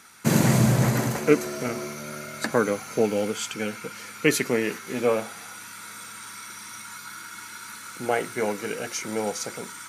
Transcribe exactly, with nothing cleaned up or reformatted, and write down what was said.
It, uh, it's hard to hold all this together, but basically it uh, might be able to get an extra millisecond